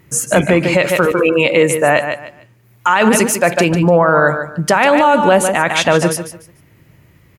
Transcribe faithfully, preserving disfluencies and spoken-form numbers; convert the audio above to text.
a big hit for me is that I was expecting more dialogue, less action. I was ex-